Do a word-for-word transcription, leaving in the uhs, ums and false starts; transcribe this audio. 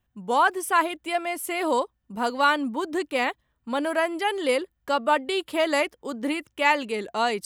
बौद्ध साहित्यमे सेहो भगवान बुद्धकेँ मनोरञ्जन लेल कबड्डी खेलैत उद्धृत कयल गेल अछि।